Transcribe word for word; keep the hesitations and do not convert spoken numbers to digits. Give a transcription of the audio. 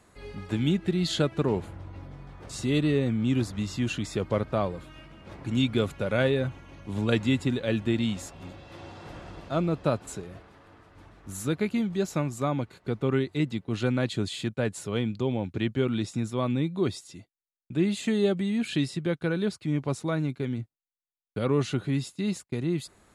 Дмитрий Шатров. Серия «Мир взбесившихся порталов». Книга вторая. Владетель Альдерийский. Аннотация. За каким бесом в замок, который Эдик уже начал считать своим домом, приперлись незваные гости? Да еще и объявившие себя королевскими посланниками. Хороших вестей, скорее всего,